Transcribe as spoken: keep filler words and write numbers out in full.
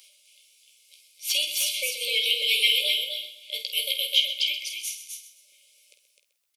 Scenes from the Agena Yana and other ancient texts.